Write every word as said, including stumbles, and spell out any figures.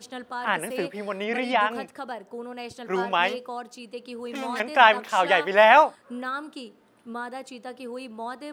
National park से दुखद खबर कूनो नेशनल पार्क में एक और चीते की हुई मौत। नाम की मादा चीता की हुई मौत।